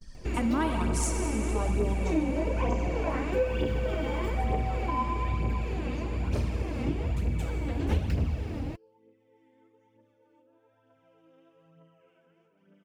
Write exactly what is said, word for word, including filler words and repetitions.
And my house, replied the old woman.